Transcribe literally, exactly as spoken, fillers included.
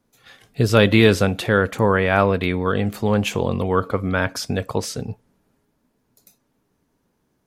His ideas on territoriality were influential in the work of Max Nicholson.